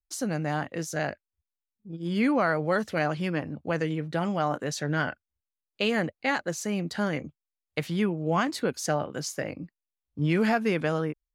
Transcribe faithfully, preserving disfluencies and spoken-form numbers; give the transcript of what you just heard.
lesson in that is that you are a worthwhile human, whether you've done well at this or not. And at the same time, if you want to excel at this thing, you have the ability